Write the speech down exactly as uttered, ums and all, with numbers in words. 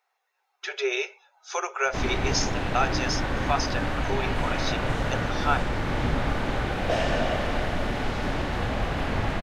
Today, photography is the largest, fastest growing profession in Bahrain.